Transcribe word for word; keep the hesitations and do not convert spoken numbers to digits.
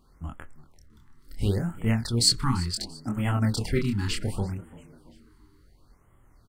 Look. Here, the actor is surprised, and we animate a three D mesh performing.